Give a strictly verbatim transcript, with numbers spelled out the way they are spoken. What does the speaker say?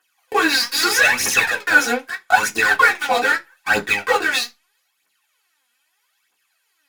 was Zach's second cousin as their grandfather, my two brothers.